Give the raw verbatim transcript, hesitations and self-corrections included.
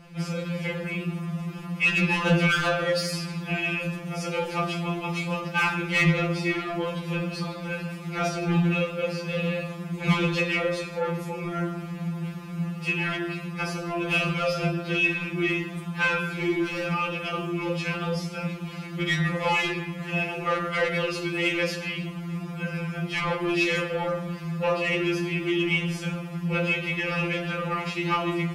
Certainly, in the drivers, and as I don't touch one much one navigate up to one films on the custom window, but another generic support for generic custom developers that uh, we have through uh, our development channels. Then we do provide uh, work very close with A S P. Uh, Joe will share more what A S P really means and what you can get out of it, or actually how we think